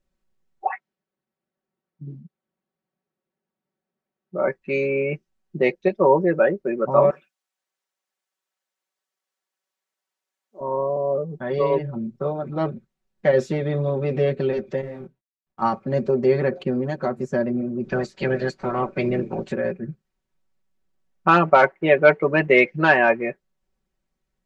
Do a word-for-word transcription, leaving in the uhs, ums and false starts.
बाकी देखते तो होगे भाई, कोई बताओ। और और तो भाई हम तो मतलब कैसी भी मूवी देख लेते हैं। आपने तो देख रखी होंगी ना काफी सारी मूवी, तो इसकी वजह से थोड़ा ओपिनियन पूछ रहे थे। हाँ, बाकी अगर तुम्हें देखना है आगे